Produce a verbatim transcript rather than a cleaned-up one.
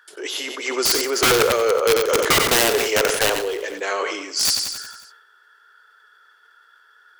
he he was he was a, a, a good man, and he had a family, and now he's